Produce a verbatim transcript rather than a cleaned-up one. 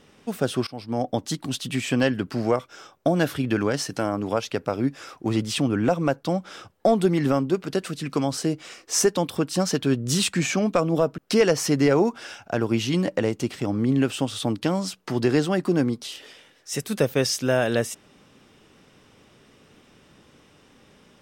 Face au changement anticonstitutionnel de pouvoir en Afrique de l'Ouest. C'est un ouvrage qui a paru aux éditions de l'Harmattan en deux mille vingt-deux. Peut-être faut-il commencer cet entretien, cette discussion par nous rappeler qu'est la C E D E A O. À l'origine, elle a été créée en mille neuf cent soixante-quinze pour des raisons économiques. C'est tout à fait cela. La